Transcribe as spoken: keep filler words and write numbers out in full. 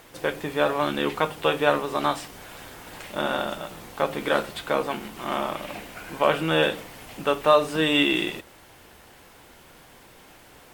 aspekty vярване, като той вярва за нас, като играта, че казвам. Важно е да тази